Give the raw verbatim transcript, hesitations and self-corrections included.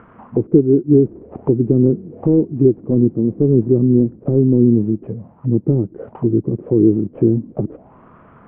bo wtedy jest powiedziane, to dziecko niepełnosprawne jest dla mnie całym moim życiem. No tak, człowieku, a twoje życie, a